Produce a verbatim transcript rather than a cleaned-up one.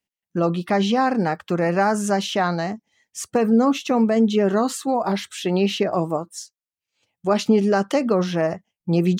Logika ziarna, które raz zasiane, z pewnością będzie rosło, aż przyniesie owoc. Właśnie dlatego, że nie widzimy